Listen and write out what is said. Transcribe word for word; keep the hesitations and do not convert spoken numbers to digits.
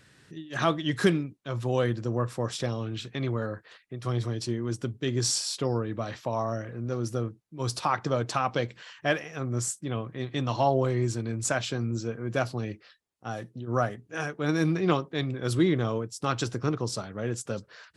how you couldn't avoid the workforce challenge anywhere in twenty twenty-two. It was the biggest story by far, and that was the most talked about topic at and this, you know, in, in the hallways and in sessions. It would definitely, uh, you're right. Uh, and then, you know, and as we know, it's not just the clinical side, right? It's the